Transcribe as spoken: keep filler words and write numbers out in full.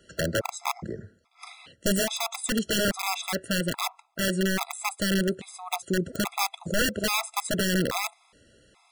dann gehen. Dann schaltest du dich dann in so einer Schreibphase ab. Also ist es dann wirklich so, dass du komplett Ruhe brauchst, dass du dann